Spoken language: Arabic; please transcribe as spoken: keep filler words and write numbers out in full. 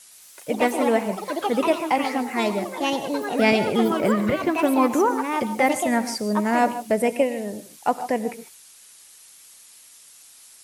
الدرس الواحد، فدي كانت ارخم حاجه. يعني ال- يعني ال- الرخم في الموضوع الدرس نفسه، ان انا بذاكر اكتر بكتير.